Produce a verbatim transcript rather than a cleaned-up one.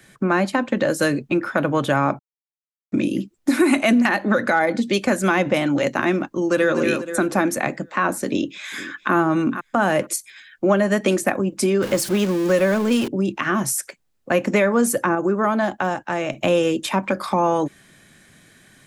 My chapter does an incredible job for me in that regard, because my bandwidth, I'm literally, literally sometimes at capacity. Um, but one of the things that we do is we literally, we ask, like there was, uh, we were on a, a, a chapter call